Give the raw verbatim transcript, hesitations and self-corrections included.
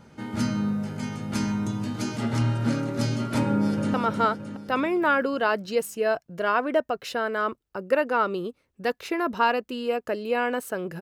तमिळुनाडु राज्यस्य द्राविडपक्षानाम् अग्रगामी दक्षिणभारतीय कल्याण संघ